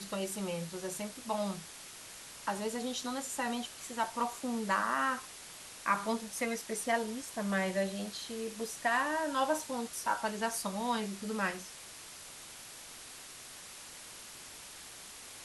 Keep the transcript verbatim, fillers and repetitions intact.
conhecimentos. É sempre bom. Às vezes a gente não necessariamente precisa aprofundar a ponto de ser um especialista, mas a gente buscar novas fontes, atualizações e tudo mais.